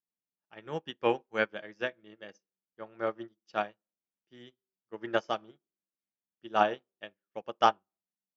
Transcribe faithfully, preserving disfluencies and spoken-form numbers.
I know people who have the exact name as Yong Melvin Yik Chye, P Govindasamy Pillai, and Robert Tan.